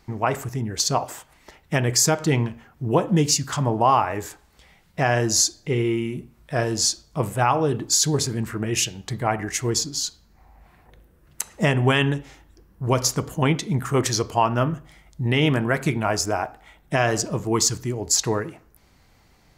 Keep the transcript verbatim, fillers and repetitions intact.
life within yourself and accepting what makes you come alive as a, as a valid source of information to guide your choices. And when what's the point encroaches upon them, name and recognize that as a voice of the old story.